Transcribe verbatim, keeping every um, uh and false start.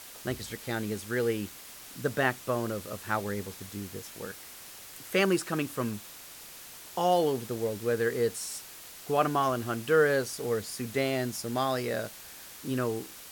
Lancaster County is really the backbone of, of how we're able to do this work. Families coming from all over the world, whether it's Guatemala and Honduras or Sudan, Somalia, you know,